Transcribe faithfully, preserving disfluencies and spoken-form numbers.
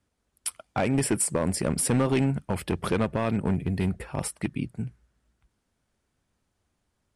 Eingesetzt waren sie am Semmering, auf der Brennerbahn und in den Karstgebieten.